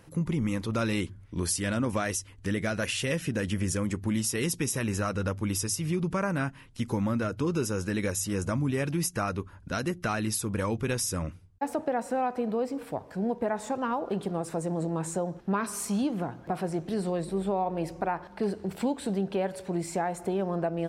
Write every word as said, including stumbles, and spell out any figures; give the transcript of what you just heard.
cumprimento da lei. Luciana Novaes, delegada-chefe da Divisão de Polícia Especializada da Polícia Civil do Paraná, que comanda todas as delegacias da mulher do Estado, dá detalhes sobre a operação. Essa operação ela tem dois enfoques. Um operacional, em que nós fazemos uma ação massiva para fazer prisões dos homens, para que o fluxo de inquéritos policiais tenha um andamento